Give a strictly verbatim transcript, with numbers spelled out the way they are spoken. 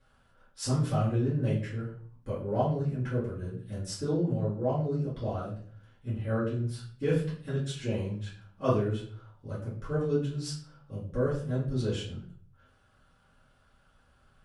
Some found it in nature, but wrongly interpreted and still more wrongly applied, inheritance, gift, and exchange, others, like the privileges of birth and position,